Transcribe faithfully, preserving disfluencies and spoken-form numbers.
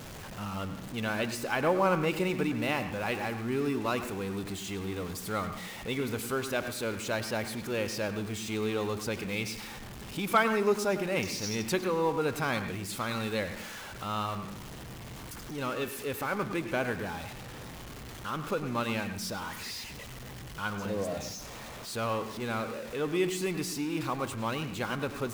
Um, you know, I just I don't want to make anybody mad, but I, I really like the way Lucas Giolito is thrown. I think it was the first episode of Shy Sox Weekly I said Lucas Giolito looks like an ace. He finally looks like an ace. I mean, it took a little bit of time, but he's finally there. Um, you know, if, if I'm a big better guy, I'm putting money on the Sox on Wednesday. So, you know, it'll be interesting to see how much money Jonda puts